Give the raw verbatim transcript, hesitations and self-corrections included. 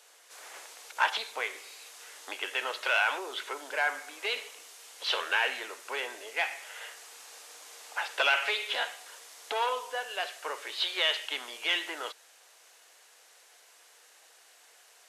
Así pues, Miguel de Nostradamus fue un gran vidente. Eso nadie lo puede negar. Hasta la fecha, todas las profecías que Miguel de Nostradamus